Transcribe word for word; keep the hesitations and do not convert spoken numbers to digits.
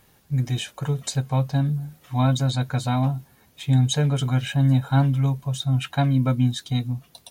gdyż wkrótce potem władza zakazała siejącego zgorszenie handlu posążkami Babińskiego.